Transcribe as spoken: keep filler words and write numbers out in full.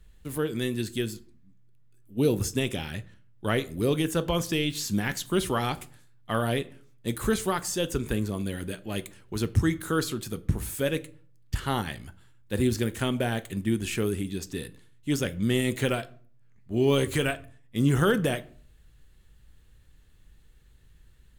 and then just gives Will the snake eye, right? Will gets up on stage, smacks Chris Rock, all right? And Chris Rock said some things on there that like was a precursor to the prophetic time that he was going to come back and do the show that he just did. He was like, man, could I, boy, could I, and you heard that.